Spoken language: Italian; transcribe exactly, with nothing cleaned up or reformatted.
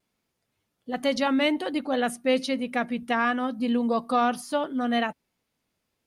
L'atteggiamento di quella specie di capitano di lungo corso non era